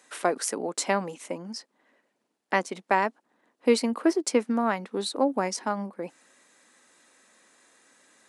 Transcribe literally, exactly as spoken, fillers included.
folks that will tell me things," added Bab, whose inquisitive mind was always hungry.